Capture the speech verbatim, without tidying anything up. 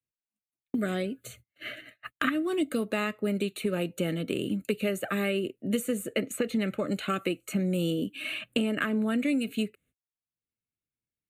Right. I want to go back, Wendy, to identity because I this is a- such an important topic to me, and I'm wondering if you